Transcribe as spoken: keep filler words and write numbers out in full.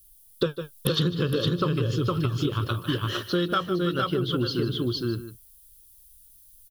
对对对对对，重点是重点是压压，所以大部分的天数天数是。